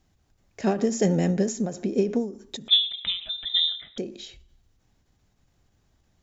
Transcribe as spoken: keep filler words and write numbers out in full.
Cadres and members must be able to stage.